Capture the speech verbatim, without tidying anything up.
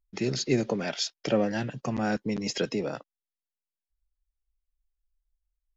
Mercantils i de comerç, treballant com a administrativa.